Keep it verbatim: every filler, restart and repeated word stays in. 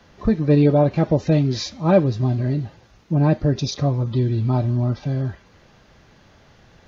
Quick video about a couple things I was wondering when I purchased Call of Duty Modern Warfare.